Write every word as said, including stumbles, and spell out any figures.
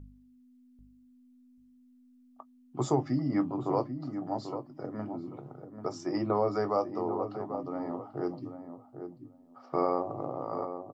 بص هو في بطولات في مصر بتتعمل، بس ايه اللي هو زي بقى الدورات الرمضانية والحاجات دي. ف